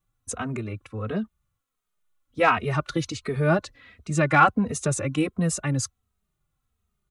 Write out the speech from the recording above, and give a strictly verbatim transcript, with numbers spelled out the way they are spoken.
angelegt wurde. Ja, ihr habt richtig gehört, dieser Garten ist das Ergebnis eines